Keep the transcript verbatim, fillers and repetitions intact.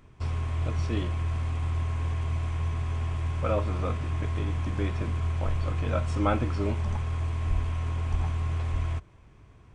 Let's see. What else is a deb debated point? Okay, that's semantic zoom.